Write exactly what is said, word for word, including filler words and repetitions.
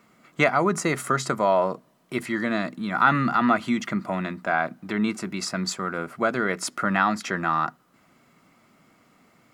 Yeah, I would say, first of all, if you're going to, you know, I'm I'm a huge component that there needs to be some sort of, whether it's pronounced or not,